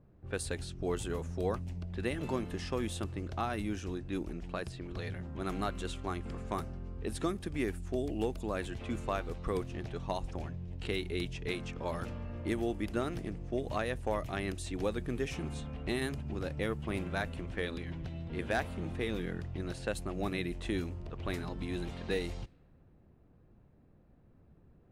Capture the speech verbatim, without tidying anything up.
F S X four oh four. Today I'm going to show you something I usually do in Flight Simulator when I'm not just flying for fun. It's going to be a full Localizer two point five approach into Hawthorne, K H H R. It will be done in full I F R I M C weather conditions and with an airplane vacuum failure. A vacuum failure in the Cessna one eighty-two, the plane I'll be using today,